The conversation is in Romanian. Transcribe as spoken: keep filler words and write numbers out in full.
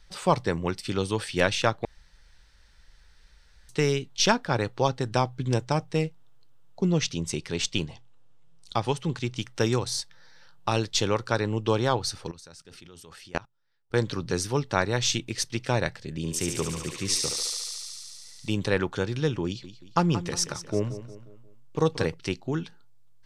foarte mult filozofia și a este cea care poate da plinătate cunoștinței creștine. A fost un critic tăios al celor care nu doreau să folosească filozofia pentru dezvoltarea și explicarea credinței Domnului Hristos. Dintre lucrările lui amintesc acum Protrepticul,